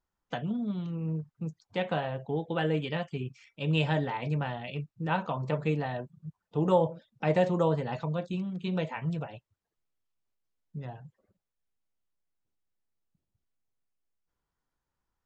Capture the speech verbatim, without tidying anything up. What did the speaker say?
tỉnh chắc là của của Bali vậy đó, thì em nghe hơi lạ nhưng mà em đó, còn trong khi là thủ đô, bay tới thủ đô thì lại không có chuyến chuyến bay thẳng như vậy. Dạ.